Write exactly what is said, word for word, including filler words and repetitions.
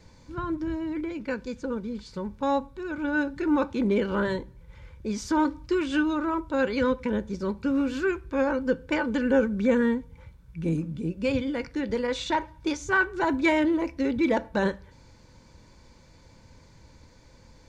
Vendeux, les gars qui sont riches sont pas peureux que moi qui n'ai rien. Ils sont toujours en peur et en crainte, ils ont toujours peur de perdre leurs biens. Gai, gai, gai, la queue de la chatte et ça va bien la queue du lapin.